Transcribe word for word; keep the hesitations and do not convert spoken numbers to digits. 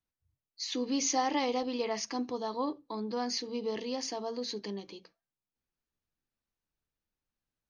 Zubi zaharra erabileraz kanpo dago ondoan zubi berria zabaldu zutenetik.